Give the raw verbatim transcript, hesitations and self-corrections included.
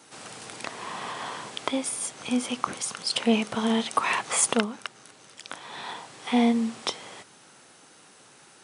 This is a Christmas tree I bought at a craft store, and